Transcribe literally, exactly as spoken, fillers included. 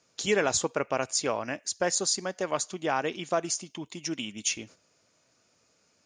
Chi era la sua preparazione, spesso si metteva a studiare i vari istituti giuridici.